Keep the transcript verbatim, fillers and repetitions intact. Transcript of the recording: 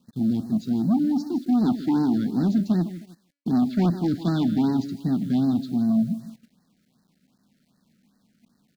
come up and say, well, this doesn't really feel right. Why does it take, you know, three, four, five days to count ballots when